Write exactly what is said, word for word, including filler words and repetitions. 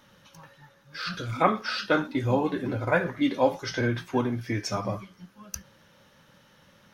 Stramm stand die Horde in Reih und Glied aufgestellt vor dem Befehlshaber.